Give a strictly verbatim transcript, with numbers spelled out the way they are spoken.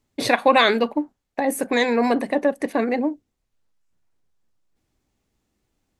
اشرحوا لي عندكم. انت عايز تقنعني ان هم الدكاترة بتفهم منهم؟